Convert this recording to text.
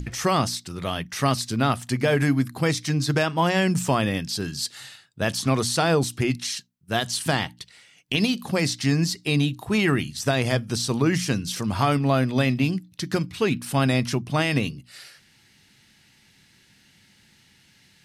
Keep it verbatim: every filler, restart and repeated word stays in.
A trust that I trust enough to go to with questions about my own finances. That's not a sales pitch, that's fact. Any questions, any queries, they have the solutions from home loan lending to complete financial planning.